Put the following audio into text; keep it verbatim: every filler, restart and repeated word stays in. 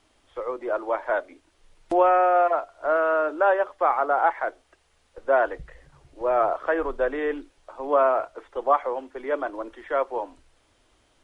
السعودي الوهابي. ولا يخفى على أحد ذلك، وخير دليل هو افتضاحهم في اليمن وانكشافهم